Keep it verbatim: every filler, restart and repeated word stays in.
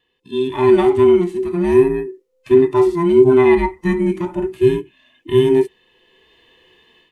Y ahora yo no necesito que me, que me pases a ninguna técnica porque en